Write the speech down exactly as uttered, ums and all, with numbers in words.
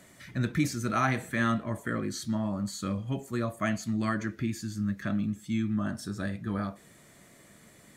And the pieces that I have found are fairly small, and so hopefully I'll find some larger pieces in the coming few months as I go out.